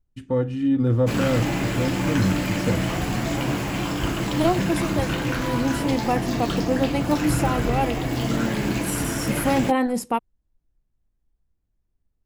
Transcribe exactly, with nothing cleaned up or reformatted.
gente pode levar para outro momento. O que você acha? Não, com certeza. A gente bate um papo depois. Eu tenho que almoçar agora. E se for entrar nesse papo.